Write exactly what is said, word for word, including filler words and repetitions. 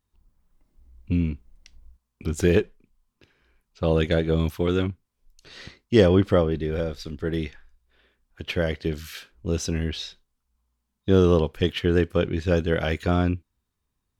Hmm. That's it? That's all they got going for them? Yeah, we probably do have some pretty attractive listeners. You know the little picture they put beside their icon?